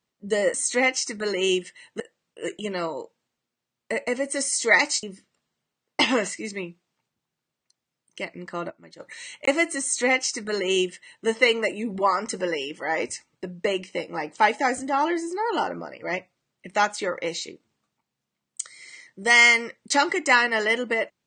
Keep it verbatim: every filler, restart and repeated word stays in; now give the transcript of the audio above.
the stretch to believe that, you know, if it's a stretch, excuse me, getting caught up in my joke. If it's a stretch to believe the thing that you want to believe, right? The big thing, like five thousand dollars is not a lot of money, right? If that's your issue. Then chunk it down a little bit